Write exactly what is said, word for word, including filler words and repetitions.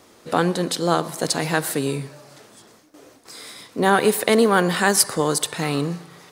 abundant love that I have for you. Now, if anyone has caused pain,